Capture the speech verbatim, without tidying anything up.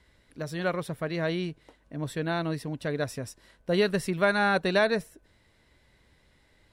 La señora Rosa Farías ahí, emocionada, nos dice muchas gracias. Taller de Silvana Telares.